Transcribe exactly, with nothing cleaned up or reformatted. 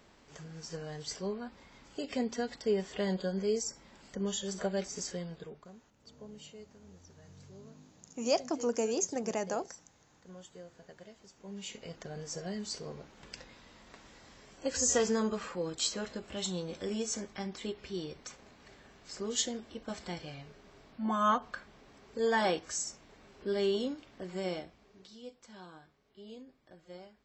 там называем слово. You can talk to your friend on this. Ты можешь разговаривать со своим другом с помощью этого, называем слово. Верка в Благовесть на городок. Ты можешь делать фотографии с помощью этого, называем слово. Exercise number four. Четвертое упражнение. Listen and repeat. Слушаем и повторяем. Mark likes playing the guitar in the